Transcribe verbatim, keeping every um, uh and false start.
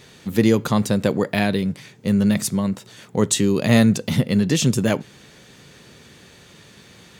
video content that we're adding in the next month or two. And in addition to that,